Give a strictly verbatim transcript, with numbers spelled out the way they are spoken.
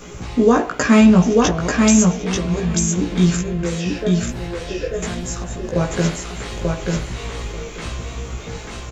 What kind of what jobs kind of job would be if if the size of a quarter quarter